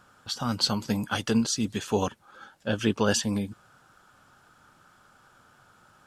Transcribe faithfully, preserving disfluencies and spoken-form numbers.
understand something I didn't see before. Every blessing